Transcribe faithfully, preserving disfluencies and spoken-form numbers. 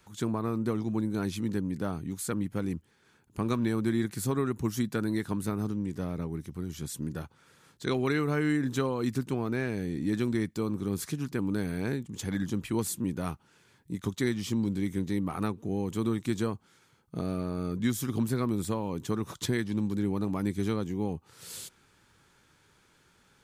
걱정 많았는데 얼굴 보니까 안심이 됩니다. 육삼이팔 님 반갑네요. 늘 이렇게 서로를 볼 수 있다는 게 감사한 하루입니다. 라고 이렇게 보내주셨습니다. 제가 월요일, 화요일 저 이틀 동안에 예정되어 있던 그런 스케줄 때문에 좀 자리를 좀 비웠습니다. 이 걱정해 주신 분들이 굉장히 많았고 저도 이렇게 저 어, 뉴스를 검색하면서 저를 걱정해 주는 분들이 워낙 많이 계셔가지고